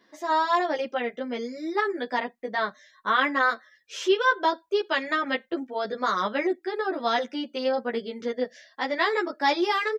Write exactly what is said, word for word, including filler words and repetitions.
சார வழிபடட்டும், எல்லாம் கரெக்ட் தான். ஆனா சிவ பக்தி பண்ணா மட்டும் போதுமா? அவளுக்குன்னு ஒரு வாழ்க்கை தேவைப்படுகின்றது. அதனால நம்ம கல்யாணம்